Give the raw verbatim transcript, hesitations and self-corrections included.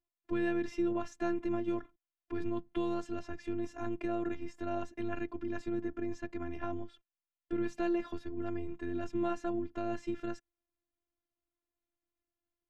puede haber sido bastante mayor, pues no todas las acciones han quedado registradas en las recopilaciones de prensa que manejamos, pero está lejos seguramente de las más abultadas cifras